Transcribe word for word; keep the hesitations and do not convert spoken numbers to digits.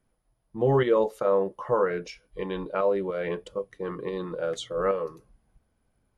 Muriel found Courage in an alleyway and took him in as her own.